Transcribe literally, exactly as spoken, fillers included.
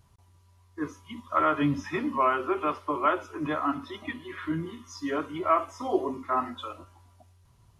Es gibt allerdings Hinweise, dass bereits in der Antike die Phönizier die Azoren kannten.